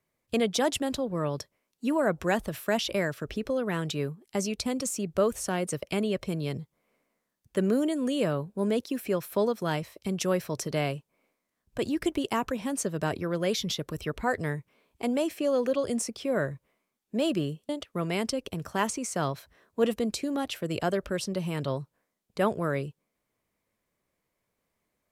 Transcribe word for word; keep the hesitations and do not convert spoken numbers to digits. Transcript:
In a judgmental world, you are a breath of fresh air for people around you, as you tend to see both sides of any opinion. The moon in Leo will make you feel full of life and joyful today. But you could be apprehensive about your relationship with your partner and may feel a little insecure. Maybe a romantic and classy self would have been too much for the other person to handle. Don't worry.